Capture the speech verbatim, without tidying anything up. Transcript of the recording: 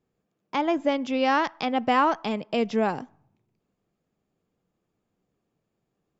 Alexandria Anabelle and Edra